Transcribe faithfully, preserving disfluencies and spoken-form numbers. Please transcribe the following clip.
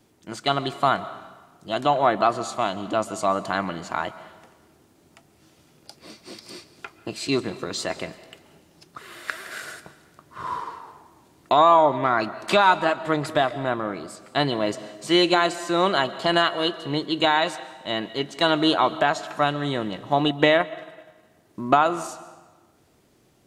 It's gonna be fun. Yeah, don't worry, Bowser's fun. He does this all the time when he's high. Excuse me for a second. Oh my god, that brings back memories. Anyways, see you guys soon. I cannot wait to meet you guys. And it's gonna be our best friend reunion. Homie Bear, Buzz,